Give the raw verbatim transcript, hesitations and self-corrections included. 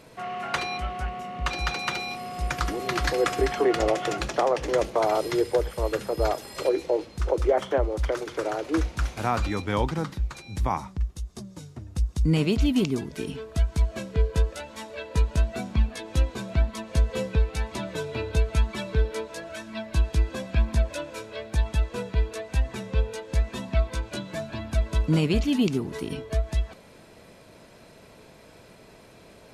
Mi smo već pričali na vašim talasima, pa nije potrebno da sada objašnjamo o čemu se radi. Radio Beograd dva. Nevidljivi ljudi. Nevidljivi ljudi.